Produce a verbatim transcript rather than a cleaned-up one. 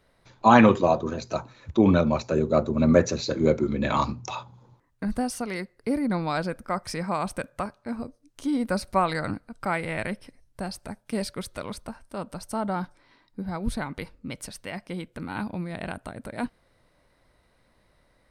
ainutlaatuisesta tunnelmasta, joka tuommoinen metsässä yöpyminen antaa. No, tässä oli erinomaiset kaksi haastetta. Kiitos paljon, Kai-Erik, tästä keskustelusta. Toivottavasti saadaan yhä useampi metsästäjä kehittämään omia erätaitojaan.